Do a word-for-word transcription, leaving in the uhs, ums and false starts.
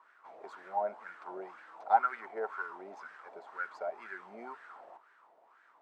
is one in three. I know you're here for a reason at this website. Either you